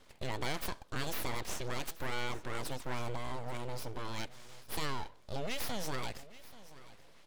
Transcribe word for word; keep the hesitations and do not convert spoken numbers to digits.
you know, that's all the setup. She likes bread, bread's with Rama, Rama's a boy. So, Larussa's like,